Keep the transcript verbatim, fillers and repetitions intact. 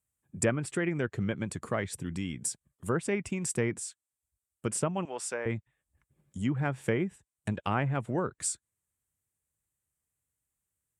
demonstrating their commitment to Christ through deeds. Verse eighteen states, "But someone will say, 'You have faith, and I have works.'